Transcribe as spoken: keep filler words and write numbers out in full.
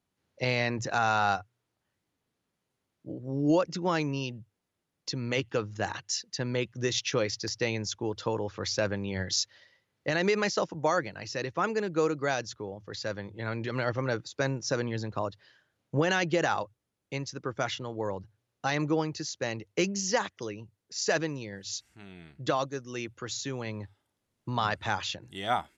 And uh, what do I need to make of that, to make this choice to stay in school total for seven years? And I made myself a bargain. I said, if I'm going to go to grad school for seven, you know, or if I'm going to spend seven years in college, when I get out into the professional world, I am going to spend exactly seven years hmm. doggedly pursuing my passion. Yeah.